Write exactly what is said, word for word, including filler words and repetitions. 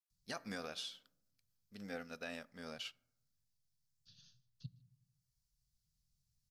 Yapmıyorlar. Bilmiyorum neden yapmıyorlar.